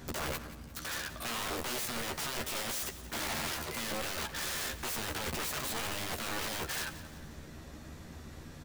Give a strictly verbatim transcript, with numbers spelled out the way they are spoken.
um, based on that podcast, and uh, this is a podcast I was on.